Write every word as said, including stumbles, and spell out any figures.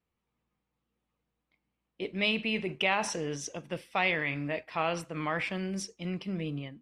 It may be the gases of the firing that cause the Martians inconvenience.